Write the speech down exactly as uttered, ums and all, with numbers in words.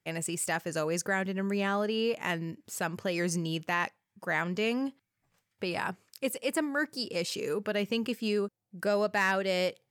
fantasy stuff is always grounded in reality, and some players need that grounding. But yeah, it's it's a murky issue, but I think if you go about it